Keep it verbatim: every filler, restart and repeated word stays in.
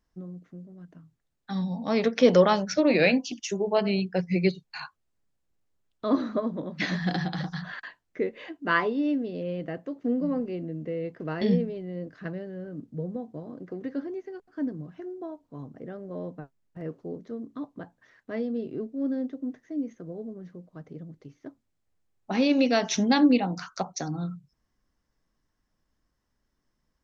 너무 궁금하다. 어, 아, 이렇게 너랑 서로 여행 팁 주고받으니까 되게 좋다. 그 마이애미에 나 또 음. 궁금한 게 있는데 그 응. 마이애미는 가면은 뭐 먹어? 그러니까 우리가 흔히 생각하는 뭐 햄버거 막 이런 거 마- 말고 좀 어, 마, 마이애미 요거는 조금 특색이 있어 먹어보면 좋을 것 같아 이런 것도 있어? 마이애미가 중남미랑 가깝잖아.